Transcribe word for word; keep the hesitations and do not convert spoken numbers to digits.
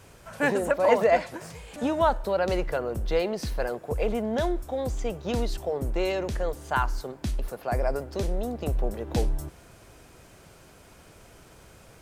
Pois é. E o ator americano James Franco, ele não conseguiu esconder o cansaço e foi flagrado dormindo em público.